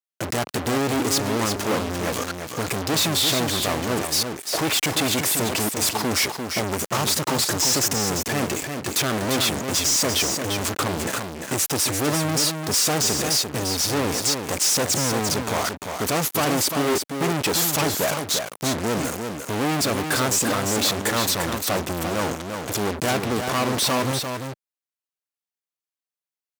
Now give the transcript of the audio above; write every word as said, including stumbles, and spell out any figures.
Adaptability is more important than ever. When conditions change without notice, quick strategic thinking is crucial, and with obstacles consistently impending, determination is essential in overcoming them. It's this willingness, decisiveness, and resilience that sets Marines apart. With our fighting spirit, we don't just fight battles, we win them. Marines are the constant our nation counts on to fight the unknown, and through adaptable problem solving,